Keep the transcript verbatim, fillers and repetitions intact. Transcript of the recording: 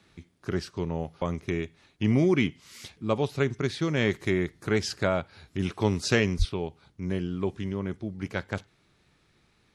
crescono anche i muri. La vostra impressione è che cresca il consenso nell'opinione pubblica cattolica